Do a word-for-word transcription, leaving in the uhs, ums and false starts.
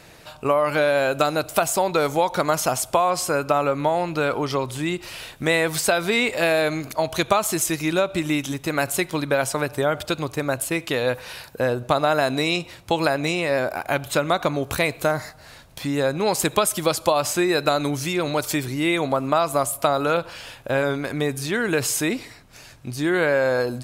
Alors, euh, dans notre façon de voir comment ça se passe dans le monde aujourd'hui. Mais vous savez, euh, on prépare ces séries-là, puis les, les thématiques pour Libération vingt et un, puis toutes nos thématiques euh, euh, pendant l'année, pour l'année, euh, habituellement comme au printemps. Puis euh, nous, on ne sait pas ce qui va se passer dans nos vies au mois de février, au mois de mars, dans ce temps-là, euh, mais Dieu le sait. Dieu, euh,